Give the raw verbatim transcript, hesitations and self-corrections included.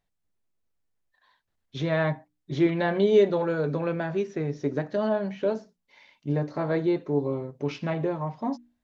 J'ai un- j'ai une amie dont le, dont le mari, c'est c'est exactement la même chose. Il a travaillé pour, euh, pour Schneider en France.